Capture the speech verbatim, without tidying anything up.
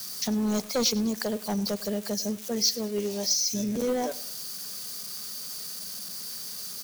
Amarushanwa yateje imyigaragambyo agaragaza abapolisi babiri basindira